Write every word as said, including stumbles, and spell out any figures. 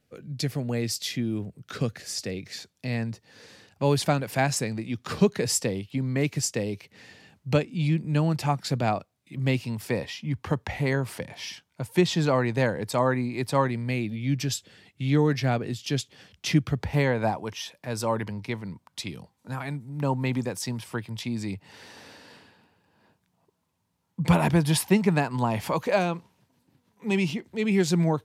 different ways to cook steaks. And I've always found it fascinating that you cook a steak, you make a steak, but you no one talks about making fish. You prepare fish. A fish is already there. It's already it's already made. You just your job is just to prepare that which has already been given to you. Now, I know maybe that seems freaking cheesy, but I've been just thinking that in life. Okay, um, maybe here, maybe here's a more